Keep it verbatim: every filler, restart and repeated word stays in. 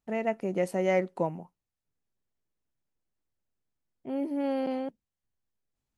carrera que ya sea el cómo. Ujú.